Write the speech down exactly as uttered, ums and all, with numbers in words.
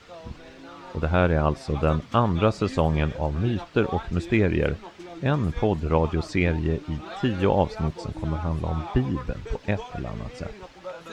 Och det här är alltså den andra säsongen av Myter och Mysterier, en poddradioserie i tio avsnitt som kommer handla om Bibeln på ett eller annat sätt.